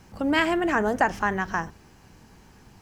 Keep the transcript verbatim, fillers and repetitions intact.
คุณแม่ให้มาถามเรื่องจัดฟันนะคะ